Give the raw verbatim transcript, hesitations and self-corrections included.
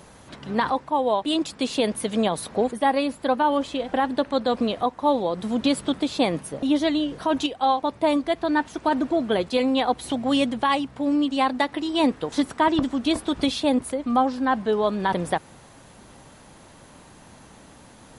Na około pięć tysięcy wniosków zarejestrowało się prawdopodobnie około dwadzieścia tysięcy. Jeżeli chodzi o potęgę, to na przykład Google dzielnie obsługuje dwa i pół miliarda klientów. Przy skali dwudziestu tysięcy można było na tym zarobić.